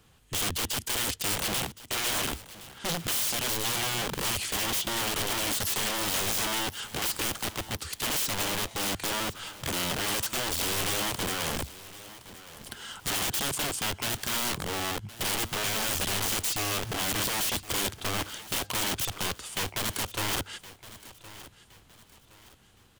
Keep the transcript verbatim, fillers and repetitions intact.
že děti, které chtějí, aby se rozvíjelo jejich finanční a rozvíjelo sociální zázemí, nebo zkrátka pokud chtěli se věnovat nějakému uměleckému vzdělání a podobně. A začal jsem Folklorka pravděpodobně s realizací nejrůznějších projektů, jako například Folklorka Tour,